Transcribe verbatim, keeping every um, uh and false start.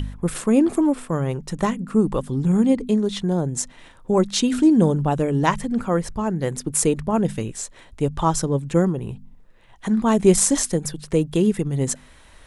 refrain from referring to that group of learned English nuns who are chiefly known by their Latin correspondence with Saint Boniface, the Apostle of Germany, and by the assistance which they gave him in his